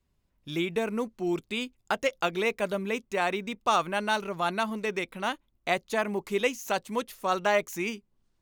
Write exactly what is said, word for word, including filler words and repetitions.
Leader ਨੂੰ ਪੂਰਤੀ ਅਤੇ ਅਗਲੇ ਕਦਮ ਲਈ ਤਿਆਰੀ ਦੀ ਭਾਵਨਾ ਨਾਲ ਰਵਾਨਾ ਹੁੰਦੇ ਦੇਖਣਾ ਐਚ ਆਰ ਮੁਖੀ ਲਈ ਸੱਚਮੁੱਚ ਫਲਦਾਇਕ ਸੀ।